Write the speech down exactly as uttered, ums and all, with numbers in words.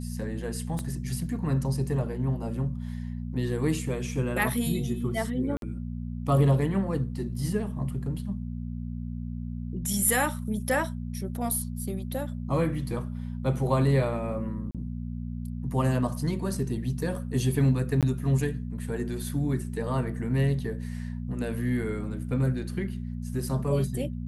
ça avait, je pense que je sais plus combien de temps c'était la Réunion en avion, mais oui, je suis, je suis allé à la Martinique, j'ai fait aussi. Paris, La Réunion. Euh, Paris-La Réunion, ouais, peut-être dix heures, un truc comme ça. dix heures, huit heures, je pense. C'est huit heures. Ah ouais, huit heures. Bah, pour aller à, pour aller à la Martinique, ouais, c'était huit heures. Et j'ai fait mon baptême de plongée. Donc je suis allé dessous, et cetera avec le mec. On a vu, euh, on a vu pas mal de trucs. C'était sympa T'as aussi. été?